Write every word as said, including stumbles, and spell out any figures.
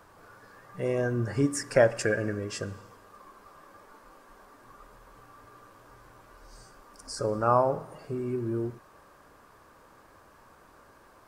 and hit capture animation. So now he will